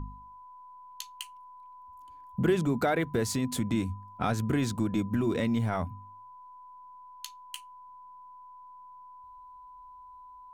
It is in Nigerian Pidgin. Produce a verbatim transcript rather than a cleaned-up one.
Breeze go carry person today as breeze go dey blow anyhow.